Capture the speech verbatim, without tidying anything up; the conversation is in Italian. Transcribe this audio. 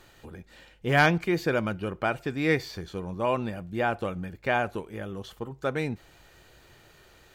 E anche se la maggior parte di esse sono donne avviate al mercato e allo sfruttamento